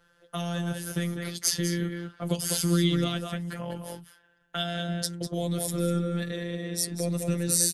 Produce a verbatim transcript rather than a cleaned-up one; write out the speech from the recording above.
I think two. I've got three that I think of, and one of them is one of them is